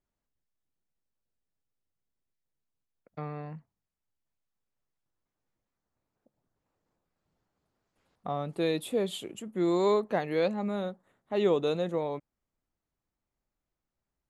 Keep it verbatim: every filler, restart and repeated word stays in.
嗯嗯，对，确实，就比如感觉他们还有的那种。